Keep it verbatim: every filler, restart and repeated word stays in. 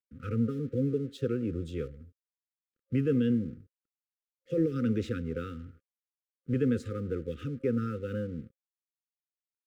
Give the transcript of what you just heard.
아름다운 공동체를 이루지요. 믿음은 홀로 하는 것이 아니라 믿음의 사람들과 함께 나아가는